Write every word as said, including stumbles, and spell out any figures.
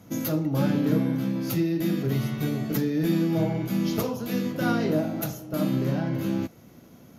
Самолет серебристым крылом, что взлетая оставляет